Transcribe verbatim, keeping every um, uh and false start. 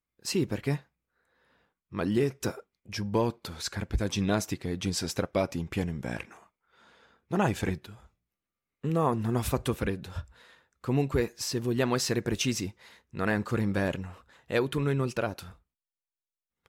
Sì, perché? Maglietta, giubbotto, scarpe da ginnastica e jeans strappati in pieno inverno. Non hai freddo? No, non ho fatto freddo. Comunque, se vogliamo essere precisi, non è ancora inverno, è autunno inoltrato.